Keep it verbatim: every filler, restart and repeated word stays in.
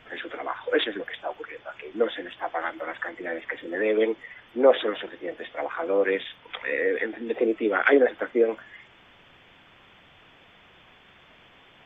en su trabajo. Eso es lo que está ocurriendo aquí. No se le está pagando las cantidades que se le deben, no son suficientes trabajadores. Eh, en definitiva, hay una situación